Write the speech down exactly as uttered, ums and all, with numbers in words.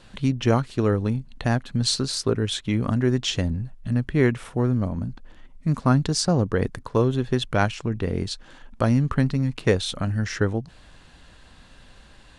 He jocularly tapped Missus Sliderskew under the chin, and appeared, for the moment, inclined to celebrate the close of his bachelor days by imprinting a kiss on her shriveled